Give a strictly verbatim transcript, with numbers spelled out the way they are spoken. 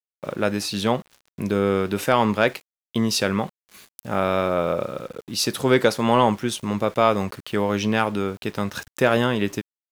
la décision de, de faire un break initialement. Euh, il s'est trouvé qu'à ce moment-là, en plus, mon papa, donc, qui est originaire de, qui est un terrien, il était